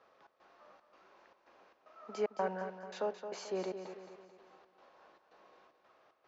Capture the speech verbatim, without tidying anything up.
Диана, сотая серия.